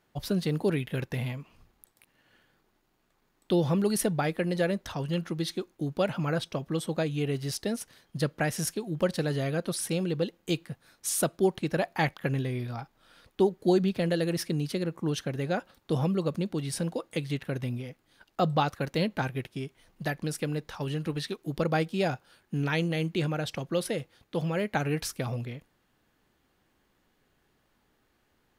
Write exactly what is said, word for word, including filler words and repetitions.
Option chain को read करते हैं। तो हम लोग इसे बाय करने जा रहे हैं थाउजेंड रुपीज़ के ऊपर। हमारा स्टॉप लॉस होगा ये रेजिस्टेंस। जब प्राइस इसके ऊपर चला जाएगा तो सेम लेवल एक सपोर्ट की तरह एक्ट करने लगेगा। तो कोई भी कैंडल अगर इसके नीचे अगर क्लोज कर देगा तो हम लोग अपनी पोजीशन को एग्जिट कर देंगे। अब बात करते हैं टारगेट की। दैट मीन्स कि हमने थाउजेंड रुपीज़ के ऊपर बाय किया, नाइन नाइन्टी हमारा स्टॉप लॉस है, तो हमारे टारगेट्स क्या होंगे।